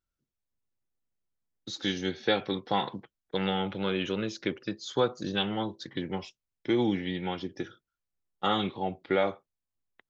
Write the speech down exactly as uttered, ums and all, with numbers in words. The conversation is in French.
Ce que je vais faire pe- pen- pendant, pendant les journées, c'est que peut-être soit, généralement, c'est que je mange peu ou je vais manger peut-être un grand plat